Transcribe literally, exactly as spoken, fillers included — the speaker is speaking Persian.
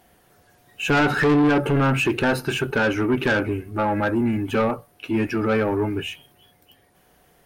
شاید خیلیاتون هم شکستشو تجربه کردین و اومدین اینجا که یه جورایی آروم بشین